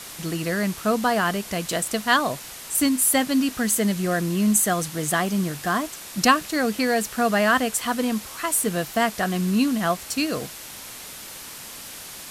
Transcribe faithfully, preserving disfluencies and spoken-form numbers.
leader in probiotic digestive health. Since seventy percent of your immune cells reside in your gut, Doctor Ohhira's probiotics have an impressive effect on immune health too.